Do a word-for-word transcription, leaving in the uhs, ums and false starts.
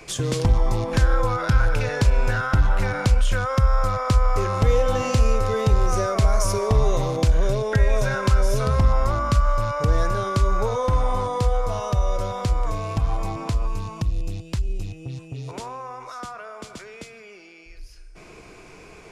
Power I cannot control. It really brings out my soul. Brings out my soul. When the warm autumn breeze. Warm autumn breeze.